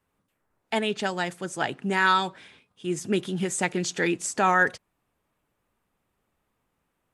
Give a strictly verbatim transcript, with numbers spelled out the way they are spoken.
N H L life was like. Now he's making his second straight start.